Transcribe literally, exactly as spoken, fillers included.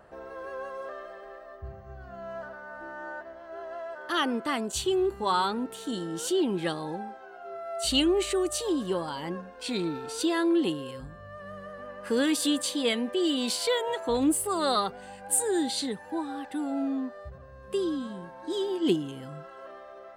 暗淡青黄体信柔，情疏寄远只相留。何须浅碧深红色，自是花中第一流。